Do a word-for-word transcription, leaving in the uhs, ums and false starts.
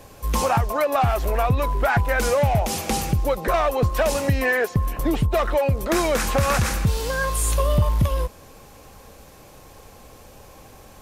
But I realized when I look back at it all, what God was telling me is, you stuck on good, son.